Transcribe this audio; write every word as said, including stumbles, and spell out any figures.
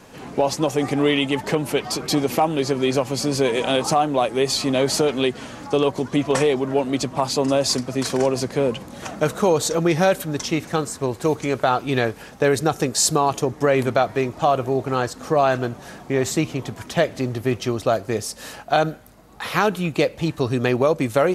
Whilst nothing can really give comfort to, to the families of these officers at, at a time like this, you know, certainly the local people here would want me to pass on their sympathies for what has occurred. Of course, and we heard from the Chief Constable talking about, you know, there is nothing smart or brave about being part of organised crime and, you know, seeking to protect individuals like this. Um, how do you get people who may well be very